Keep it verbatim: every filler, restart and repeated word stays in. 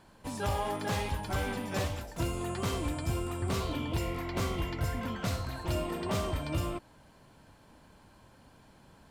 So make perfect.